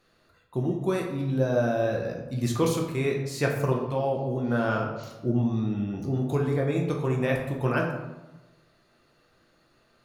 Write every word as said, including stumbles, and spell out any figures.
Comunque il, il discorso che si affrontò un, un, un collegamento con i network, con altri